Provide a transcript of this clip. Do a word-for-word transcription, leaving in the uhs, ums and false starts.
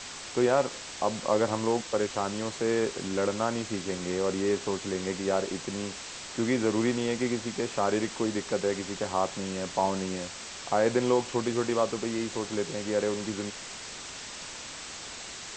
तो यार अब अगर हम लोग परेशानियों से लड़ना नहीं सीखेंगे और ये सोच लेंगे कि यार इतनी, क्योंकि ज़रूरी नहीं है कि किसी के शारीरिक कोई दिक्कत है, किसी के हाथ नहीं है, पाँव नहीं है। आए दिन लोग छोटी छोटी बातों पे यही सोच लेते हैं कि अरे उनकी